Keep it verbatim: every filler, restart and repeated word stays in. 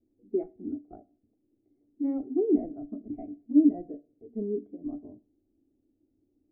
the atom looks like. Now, we know that's not the case. We know that it's a nuclear model.